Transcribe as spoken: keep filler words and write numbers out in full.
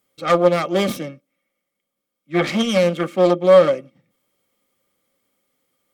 I will not listen. Your hands are full of blood.